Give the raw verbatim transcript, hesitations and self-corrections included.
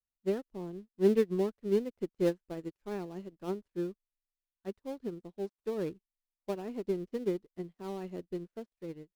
Thereupon, rendered more communicative by the trial I had gone through, I told him the whole story, what I had intended and how I had been frustrated.